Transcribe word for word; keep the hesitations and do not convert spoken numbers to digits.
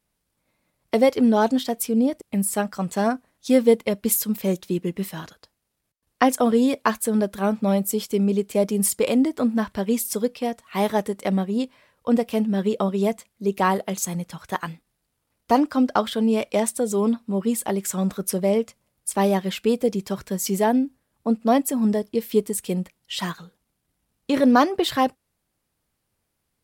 Er wird im Norden stationiert, in Saint-Quentin. Hier wird er bis zum Feldwebel befördert. Als Henri achtzehnhundertdreiundneunzig den Militärdienst beendet und nach Paris zurückkehrt, heiratet er Marie und erkennt Marie-Henriette legal als seine Tochter an. Dann kommt auch schon ihr erster Sohn Maurice Alexandre zur Welt, zwei Jahre später die Tochter Suzanne und neunzehnhundert ihr viertes Kind Charles. Ihren Mann beschreibt